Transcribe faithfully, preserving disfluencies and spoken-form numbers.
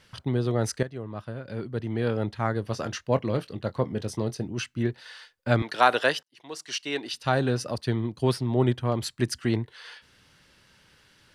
mir sogar 'n Schedule mache, äh, über die mehreren Tage, was an Sport läuft und da kommt mir das neunzehn Uhr Spiel, ähm, grade recht. Ich muss gestehen, ich teile es auf dem großen Monitor am Splitscreen.